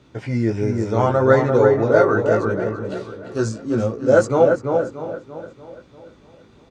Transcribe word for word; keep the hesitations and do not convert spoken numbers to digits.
if he is exonerated or whatever the case may be, because you know that's going.